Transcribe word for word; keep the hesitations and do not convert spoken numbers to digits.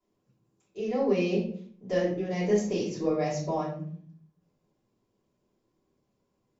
In a way, the United States will respond.